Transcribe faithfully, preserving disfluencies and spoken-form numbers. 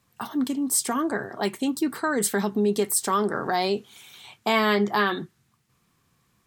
oh, I'm getting stronger. Like, thank you, courage, for helping me get stronger, right? And um,